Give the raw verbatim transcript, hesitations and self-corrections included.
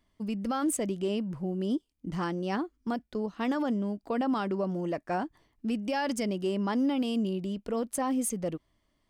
ವಿದ್ವಾಂಸರಿಗೆ ಭೂಮಿ, ಧಾನ್ಯ ಮತ್ತು ಹಣವನ್ನು ಕೊಡಮಾಡುವ ಮೂಲಕ ವಿದ್ಯಾರ್ಜನೆಗೆ ಮನ್ನಣೆ ನೀಡಿ ಪ್ರೋತ್ಸಾಹಿಸಿದರು.